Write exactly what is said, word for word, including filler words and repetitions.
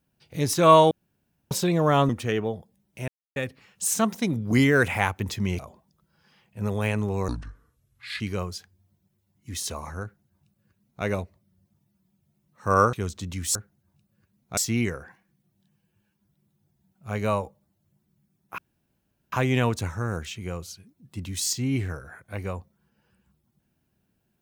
And so sitting around the table, and said, something weird happened to me. And the landlord, she goes, you saw her? I go, her? She goes, did you see her? I see her. I go, how you know it's a her? She goes, did you see her? I go,